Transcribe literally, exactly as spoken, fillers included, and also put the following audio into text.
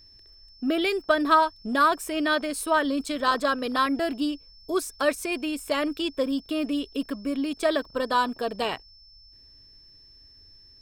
मिलिंद पनहा नागसेना दे सोआलें च राजा मेनांडर गी उस अरसे दी सैनकी तरीकें दी इक बिरली झलक प्रदान करदा ऐ।